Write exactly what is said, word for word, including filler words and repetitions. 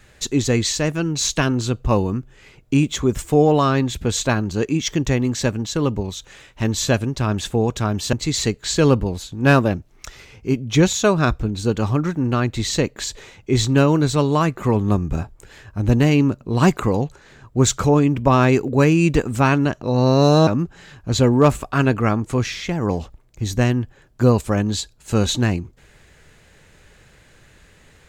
This is a seven-stanza poem, each with four lines per stanza, each containing seven syllables, hence seven times four times seventy-six syllables. Now then, it just so happens that one hundred ninety-six is known as a Lychrel number, and the name Lychrel was coined by Wade Van Lam as a rough anagram for Cheryl, his then girlfriend's first name.